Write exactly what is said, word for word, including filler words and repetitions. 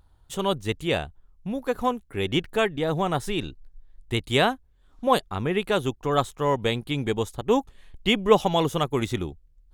চনত যেতিয়া মোক এখন ক্ৰেডিট কাৰ্ড দিয়া হোৱা নাছিল তেতিয়া মই আমেৰিকা যুক্তৰাষ্ট্ৰৰ বেংকিং ব্যৱস্থাটোক তীব্ৰ সমালোচনা কৰিছিলোঁ।